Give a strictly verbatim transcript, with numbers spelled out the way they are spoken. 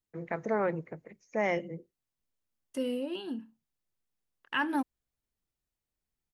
Mecatrônica, percebe? Tem. Ah, não.